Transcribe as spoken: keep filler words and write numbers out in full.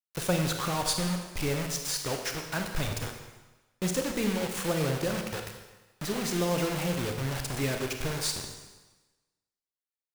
the famous craftsman, pianist, sculptor and painter, instead of being more frail and delicate, is always larger and heavier than that of the average person.